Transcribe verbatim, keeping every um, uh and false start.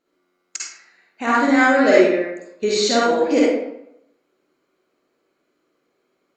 Half an hour later, his shovel hit